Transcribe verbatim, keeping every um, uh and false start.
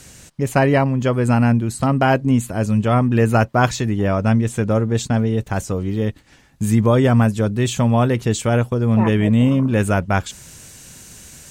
یه سری هم اونجا بزنن دوستان، بد نیست، از اونجا هم لذت بخش دیگه، آدم یه صدا رو بشنوه، یه تصاویر زیبایی هم از جاده شمال کشور خودمون ببینیم، لذت بخش.